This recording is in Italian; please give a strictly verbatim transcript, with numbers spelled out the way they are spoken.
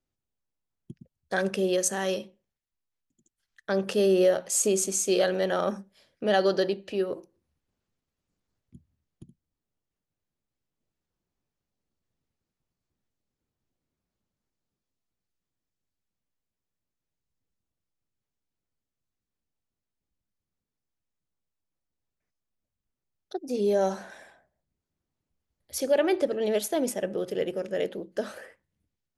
Anche io, sai, anche io. Sì, sì, sì, almeno me la godo di più. Oddio, sicuramente per l'università mi sarebbe utile ricordare tutto.